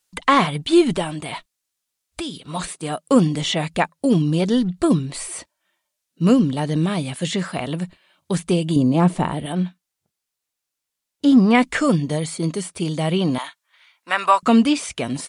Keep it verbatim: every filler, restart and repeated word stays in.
Erbjudande. Det måste jag undersöka omedelbums, mumlade Maja för sig själv och steg in i affären. Inga kunder syntes till där inne, men bakom disken